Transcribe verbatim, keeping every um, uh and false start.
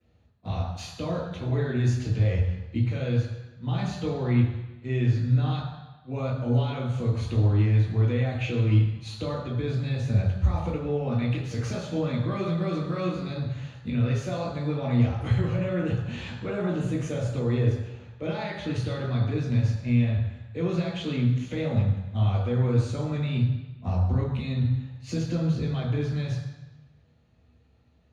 uh, start to where it is today, because my story is not what a lot of folks' story is, where they actually start the business and it's profitable and it gets successful and it grows and grows and grows, and then, you know, they sell it and they live on a yacht, or whatever the, whatever the success story is. But I actually started my business and it was actually failing. Uh, there was so many uh, broken systems in my business.